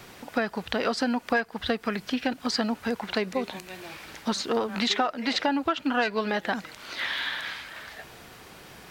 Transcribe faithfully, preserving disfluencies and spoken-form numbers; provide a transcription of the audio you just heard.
po e kuptoj, ose nuk po e kuptoj politikën, ose nuk po e kuptoj botën. Ose diçka diçka nuk është në rregull me ta.